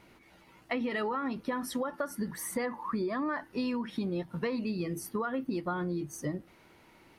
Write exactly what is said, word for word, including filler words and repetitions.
Agraw-a yekka s waṭas deg usaki i yukin Iqbayliyen s twaɣit yeḍran yid-sen.